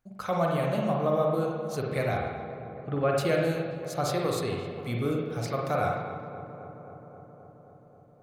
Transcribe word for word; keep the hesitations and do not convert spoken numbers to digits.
खामानियानो माब्लाबाबो जोबफेरा। रुवाथियानो सासेल'सै बिबो हास्लाबथारा।